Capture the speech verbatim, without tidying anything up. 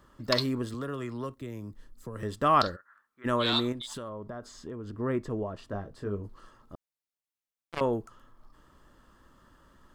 that he was literally looking for his daughter. You know what yeah. I mean? So that's it was great to watch that too. Um, so